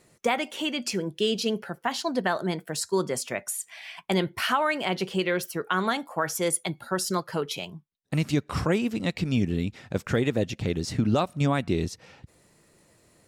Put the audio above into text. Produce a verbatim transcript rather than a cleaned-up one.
dedicated to engaging professional development for school districts and empowering educators through online courses and personal coaching. And if you're craving a community of creative educators who love new ideas,